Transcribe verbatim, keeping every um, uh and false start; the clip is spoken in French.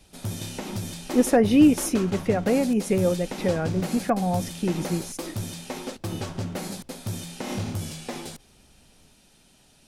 Il s'agit ici de faire réaliser au lecteur les différences qui existent.